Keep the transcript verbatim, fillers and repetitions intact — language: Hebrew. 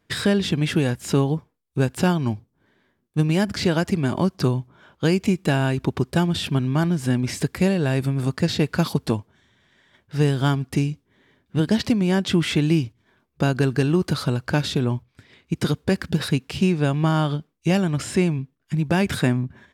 החל שמישהו יעצור, ועצרנו. ומיד כשירדתי מהאוטו, ראיתי את ההיפופוטם השמנמן הזה מסתכל אליי ומבקש שאקח אותו. והרמתי, והרגשתי מיד שהוא שלי, בהגלגלות החלקה שלו. התרפק בחיקי ואמר, יאללה נוסעים, אני בא איתכם.